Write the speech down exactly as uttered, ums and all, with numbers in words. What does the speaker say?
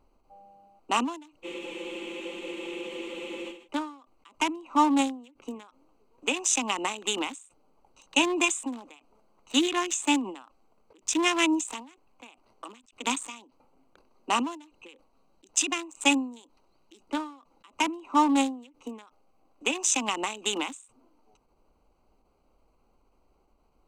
まもなく東熱海方面行きの電車が参ります。危険ですので黄色い線の内側に下がってお待ちください。まもなくいちばん線に伊東熱海方面行きの電車が参ります。